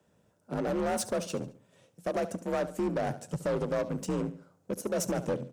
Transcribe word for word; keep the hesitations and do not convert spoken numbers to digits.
Um, and the last question, if I'd like to provide feedback to the photo development team, what's the best method?